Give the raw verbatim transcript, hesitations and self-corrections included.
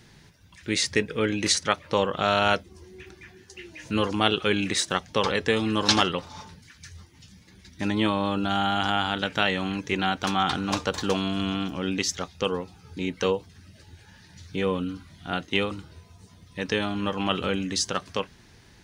twisted oil distractor at normal oil distractor. Ito yung normal, oh. Yan nyo, nahahalata yung tinatamaan ng tatlong oil distractor, oh. Dito, yun, at yun. Ito yung normal oil distractor.